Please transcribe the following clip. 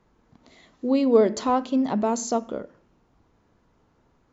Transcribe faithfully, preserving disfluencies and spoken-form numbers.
We were talking about soccer.